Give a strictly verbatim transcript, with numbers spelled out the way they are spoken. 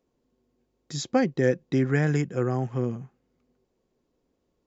Despite that they rallied around her.